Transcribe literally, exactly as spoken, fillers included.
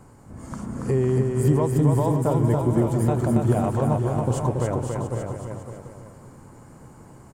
E di volta in volta le curiosità cambiavano, ho scoperto.